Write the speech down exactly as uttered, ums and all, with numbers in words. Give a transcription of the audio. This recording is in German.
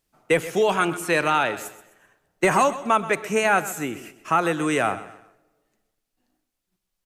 Der Vorhang zerreißt. Der Hauptmann bekehrt sich. Halleluja.